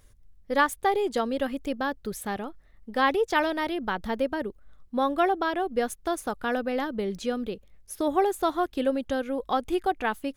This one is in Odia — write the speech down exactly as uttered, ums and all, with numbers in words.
ରାସ୍ତାରେ ଜମି ରହିଥିବା ତୁଷାର ଗାଡ଼ି ଚାଳନାରେ ବାଧା ଦେବାରୁ ମଙ୍ଗଳବାର ବ୍ୟସ୍ତ ସକାଳବେଳା ବେଲଜିୟମରେ ଷୋହଳ ଶହ କିଲୋମିଟରରୁ ଅଧିକ ଟ୍ରାଫିକ୍